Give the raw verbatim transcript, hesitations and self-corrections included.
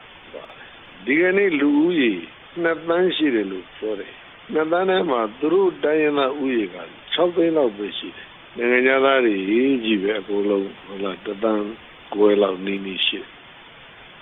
ဒီကနေ့လူဦးရေနှစ်သန်းရှိတယ်လို့ပြောတယ်နှစ်သန်းထဲမှာသူတို့တိုင်းရင်းသားဦးရေက၆သိန်းလောက်ပဲရှိတယ်နိုင်ငံသားတွေကြီးပဲအကုန်လုံးဟုတ်လားတသန်းကိုယ်လောက်နေနေရှိ